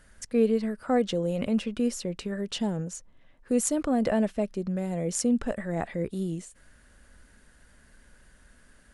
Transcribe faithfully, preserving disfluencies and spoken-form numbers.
greeted her cordially and introduced her to her chums, whose simple and unaffected manner soon put her at her ease.